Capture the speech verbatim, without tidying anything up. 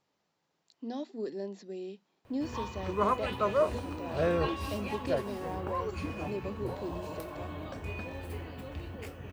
North Woodlands Way, New Society Backpackers Hotel, and Bukit Merah West Neighbourhood Police Centre.